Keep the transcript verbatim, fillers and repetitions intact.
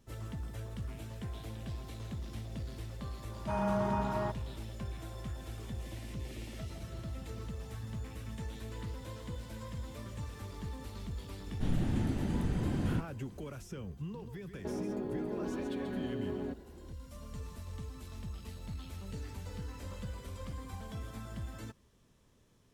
Rádio Coração noventa e cinco vírgula sete F M.